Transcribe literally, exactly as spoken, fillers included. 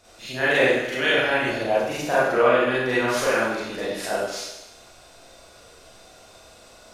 finales de los primeros años del artista probablemente no fueron digitalizados.